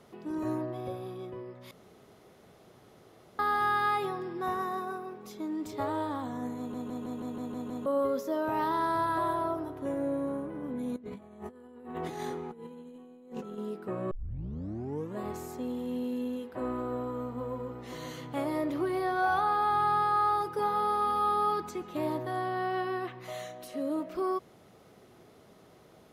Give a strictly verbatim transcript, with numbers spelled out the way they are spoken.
Blooming by a mountain thyme goes around the blooming heather. Willie go, Leslie go, and we'll all go together to pull